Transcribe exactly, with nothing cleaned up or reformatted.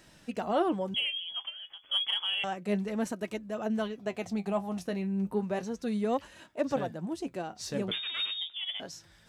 Ficava en el món que hem estat aquest, davant d'aquests micròfons tenint converses, tu i jo, hem parlat sí. de música. Sempre. I